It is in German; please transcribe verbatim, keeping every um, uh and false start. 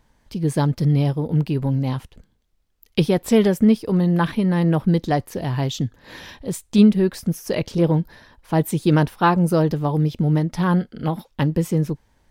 Die gesamte nähere Umgebung nervt. Ich erzähle das nicht, um im Nachhinein noch Mitleid zu erheischen. Es dient höchstens zur Erklärung, falls sich jemand fragen sollte, warum ich momentan noch ein bisschen so